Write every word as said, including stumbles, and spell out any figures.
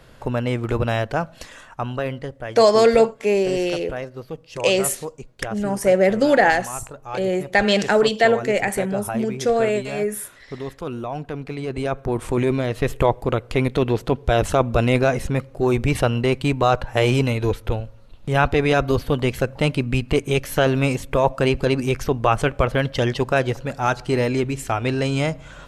को मैंने ये वीडियो बनाया था Amba Enterprises. Todo lo que es, no sé, verduras. Eh, también ahorita lo que hacemos mucho es... तो दोस्तों लॉन्ग टर्म के लिए यदि आप पोर्टफोलियो में ऐसे स्टॉक को रखेंगे तो दोस्तों पैसा बनेगा, इसमें कोई भी संदेह की बात है ही नहीं दोस्तों। यहाँ पे भी आप दोस्तों देख सकते हैं कि बीते एक साल में स्टॉक करीब करीब एक सौ बासठ परसेंट चल चुका है, जिसमें आज की रैली अभी शामिल नहीं है।